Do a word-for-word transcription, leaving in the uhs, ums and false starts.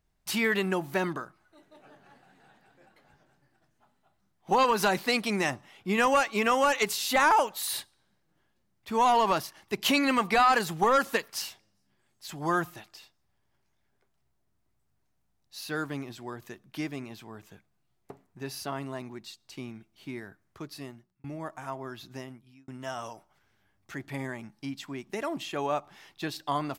teared in November. What was I thinking then? You know what? You know what? It shouts to all of us. The kingdom of God is worth it. It's worth it. Serving is worth it. Giving is worth it. This sign language team here puts in more hours than you know preparing each week. They don't show up just on the